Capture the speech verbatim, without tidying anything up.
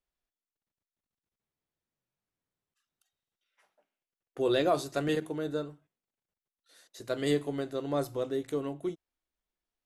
Pô, legal, você tá me recomendando. Você tá me recomendando umas bandas aí que eu não conheço.